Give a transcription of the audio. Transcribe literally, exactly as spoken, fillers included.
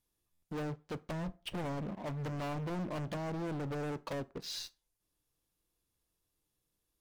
was the top chair of the Northern Ontario Liberal caucus.